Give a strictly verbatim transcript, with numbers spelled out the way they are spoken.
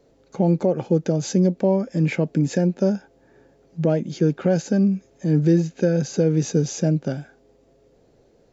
Concorde Hotel Singapore and Shopping Centre, Bright Hill Crescent and Visitor Services Centre.